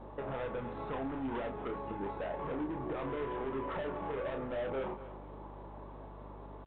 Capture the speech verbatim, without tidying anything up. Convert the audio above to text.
There have been so many red first to your set. Can we just dumb those shoulder press for another